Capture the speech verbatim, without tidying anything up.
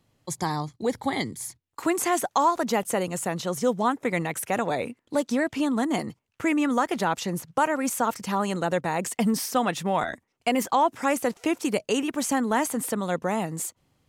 style with Quince. Quince has all the jet-setting essentials you'll want for your next getaway, like European linen, premium luggage options, buttery soft Italian leather bags, and so much more. And is all priced at fifty to eighty percent less than similar brands.